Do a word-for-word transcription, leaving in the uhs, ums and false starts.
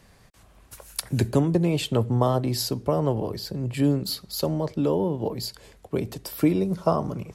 The combination of Marty's soprano voice and June's somewhat lower voice created thrilling harmonies.